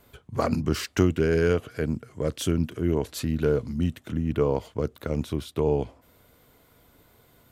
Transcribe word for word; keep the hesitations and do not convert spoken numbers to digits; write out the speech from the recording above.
Wann besteht er und was sind eure Ziele, Mitglieder, was kannst du da?